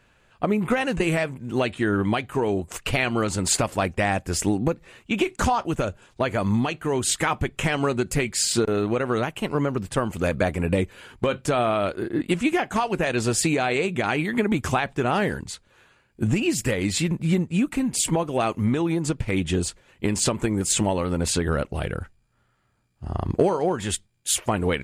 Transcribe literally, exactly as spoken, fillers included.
I mean, granted, they have like your micro cameras and stuff like that. This, little, but you get caught with a like a microscopic camera that takes uh, whatever. I can't remember the term for that back in the day. But uh, if you got caught with that as a C I A guy, you're going to be clapped in irons. These days, you, you you can smuggle out millions of pages in something that's smaller than a cigarette lighter, um, or or just find a way to